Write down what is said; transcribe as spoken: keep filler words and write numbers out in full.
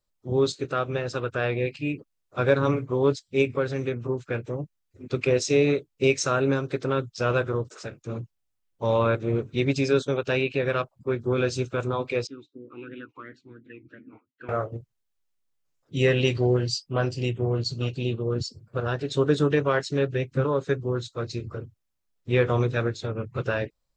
वो उस किताब में ऐसा बताया गया है कि अगर हम रोज एक परसेंट इम्प्रूव करते हो तो कैसे एक साल में हम कितना ज्यादा ग्रो कर सकते हैं। और ये भी चीजें उसमें बताई है कि अगर आपको कोई गोल अचीव करना हो कैसे उसको अलग अलग पार्ट्स में ब्रेक करना हो, yearly goals, monthly goals, weekly goals बना के छोटे छोटे पार्ट्स में ब्रेक करो और फिर गोल्स को अचीव करो। ये एटॉमिक हैबिट्स में बताया